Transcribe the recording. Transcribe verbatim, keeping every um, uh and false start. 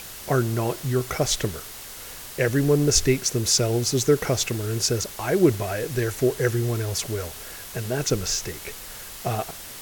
are not your customer. Everyone mistakes themselves as their customer and says, I would buy it, therefore everyone else will. And that's a mistake. Uh,